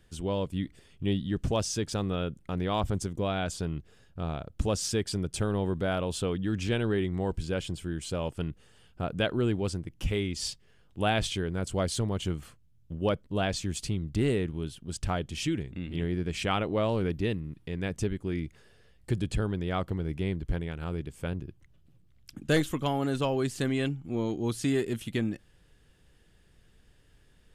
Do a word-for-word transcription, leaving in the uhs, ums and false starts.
as well. If you you know you're plus six on the on the offensive glass and uh, plus six in the turnover battle, so you're generating more possessions for yourself, and uh, that really wasn't the case last year, and that's why so much of what last year's team did was was tied to shooting. Mm-hmm. You know, either they shot it well or they didn't, and that typically could determine the outcome of the game depending on how they defended. Thanks for calling as always, Simeon. We'll we'll see if you can